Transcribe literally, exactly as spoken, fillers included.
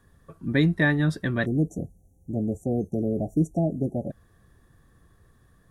veinte años en Bariloche, donde fue telegrafista de carrera.